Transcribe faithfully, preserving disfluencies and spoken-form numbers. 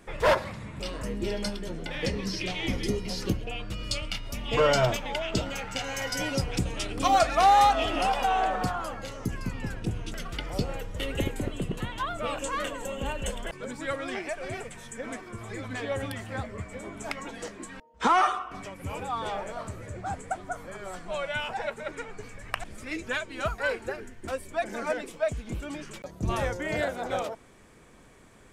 Bruh. Oh Lord! Let me see your release. Let me see your release. Huh? Oh, down. See? Dap me up. Hey, that, expect the unexpected, you feel me? Yeah, beer is enough.